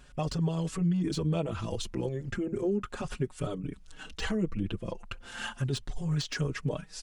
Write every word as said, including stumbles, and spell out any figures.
About a mile from me is a manor house belonging to an old Catholic family, terribly devout, and as poor as church mice.